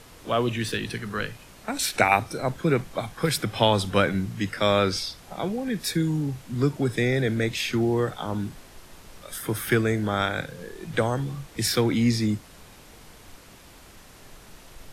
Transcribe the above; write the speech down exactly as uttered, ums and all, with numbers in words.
Why would you say you took a break? I stopped. I put a, I pushed the pause button because I wanted to look within and make sure I'm fulfilling my dharma. It's so easy